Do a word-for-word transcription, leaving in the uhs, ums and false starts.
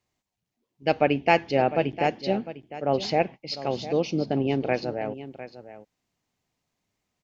De peritatge a peritatge, però el cert és que els dos no tenien res a veure.